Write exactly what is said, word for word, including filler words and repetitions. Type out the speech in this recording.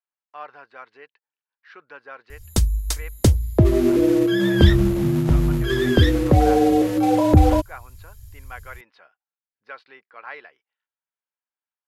अर्ध जर्जेट, शुद्ध georgette, crepe हुन्छ तिनमा गरिन्छ, जसले कढाईलाई